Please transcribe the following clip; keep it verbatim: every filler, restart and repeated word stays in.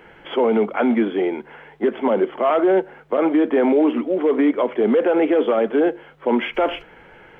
Zäunung angesehen. Jetzt meine Frage, wann wird der Mosel-Uferweg auf der Metternicher Seite vom Stadt